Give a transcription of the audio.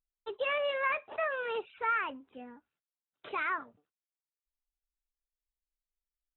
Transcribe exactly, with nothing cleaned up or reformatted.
Eu tinha mandado uma mensagem. Tchau.